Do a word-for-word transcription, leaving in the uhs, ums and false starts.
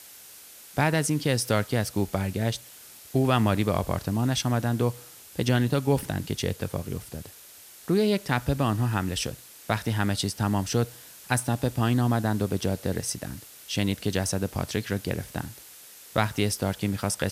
بعد از اینکه استارکی از کوه برگشت، او و ماری به آپارتمانش آمدند و به جانیتا گفتند که چه اتفاقی افتاده. روی یک تپه به آنها حمله شد. وقتی همه چیز تمام شد، از تپه پایین آمدند و به جاده رسیدند. شنید که جسد پاتریک را گرفتند. وقتی استارکی می‌خواست